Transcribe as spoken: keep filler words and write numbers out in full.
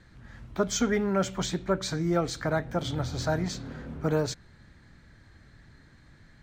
Tot sovint no és possible accedir als caràcters necessaris per a